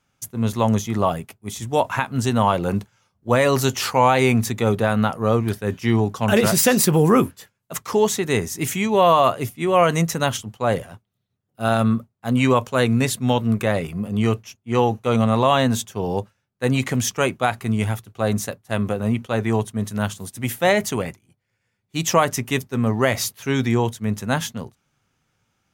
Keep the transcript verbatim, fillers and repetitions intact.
them as long as you like, which is what happens in Ireland. Wales are trying to go down that road with their dual contracts. And it's a sensible route. Of course it is. If you are if you are an international player um, and you are playing this modern game and you're you're going on a Lions tour, then you come straight back and you have to play in September and then you play the Autumn Internationals. To be fair to Eddie, he tried to give them a rest through the Autumn Internationals.